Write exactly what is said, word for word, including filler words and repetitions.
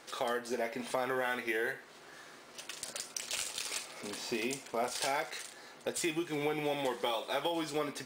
cards that I can find around here. Let me see. Last pack. Let's see if we can win one more belt. I've always wanted to